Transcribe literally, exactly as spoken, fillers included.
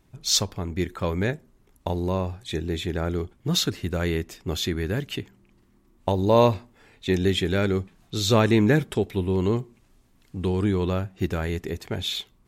sapan bir kavme Allah Celle Celaluhu nasıl hidayet nasip eder ki? Allah Celle Celaluhu zalimler topluluğunu doğru yola hidayet etmez.